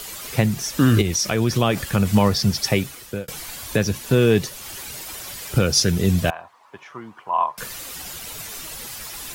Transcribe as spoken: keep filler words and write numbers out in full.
Kent mm. is. I always liked kind of Morrison's take that there's a third person in there, the true Clark,